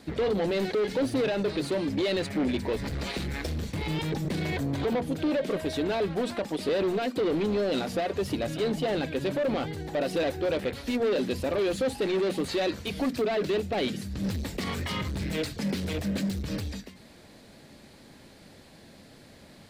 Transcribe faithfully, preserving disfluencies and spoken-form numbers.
en todo momento, considerando que son bienes públicos. Como futuro profesional busca poseer un alto dominio en las artes y la ciencia en la que se forma, para ser actor efectivo del desarrollo sostenido social y cultural del país.